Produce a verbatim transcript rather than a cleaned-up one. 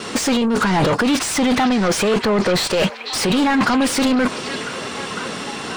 ムスリムから独立するための政党として、スリランカムスリム